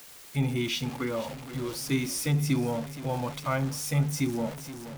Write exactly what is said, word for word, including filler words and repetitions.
in Haitian Creole. You will say Saint-Iwan one more time, Saint-Iwan.